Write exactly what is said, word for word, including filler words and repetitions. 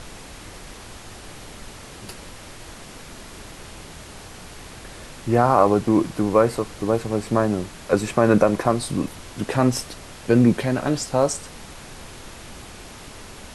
Ja, aber du, du weißt doch, du weißt doch, was ich meine. Also ich meine, dann kannst du, du kannst, wenn du keine Angst hast,